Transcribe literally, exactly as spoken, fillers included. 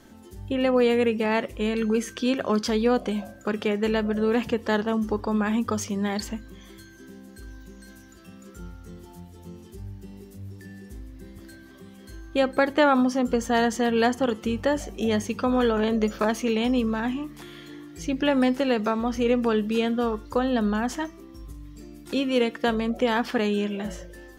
Y le voy a agregar el güisquil o chayote, porque es de las verduras que tarda un poco más en cocinarse. Y aparte vamos a empezar a hacer las tortitas, y así como lo ven de fácil en imagen, simplemente les vamos a ir envolviendo con la masa y directamente a freírlas.